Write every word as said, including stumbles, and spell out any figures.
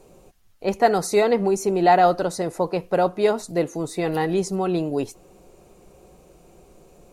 Esta noción es muy similar a otros enfoques propios del funcionalismo lingüístico.